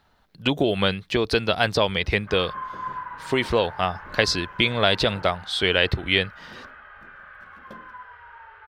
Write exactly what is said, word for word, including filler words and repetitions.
如果我们就真的按照每天的 free flow 啊，开始兵来将挡，水来土掩。